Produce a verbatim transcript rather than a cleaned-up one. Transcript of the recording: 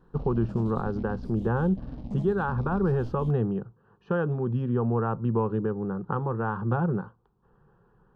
خودشون رو از دست میدن دیگه رهبر به حساب نمیاد. شاید مدیر یا مربی باقی بمونن اما رهبر نه.